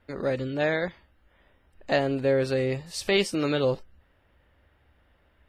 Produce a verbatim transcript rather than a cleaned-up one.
right in there, and there's a space in the middle.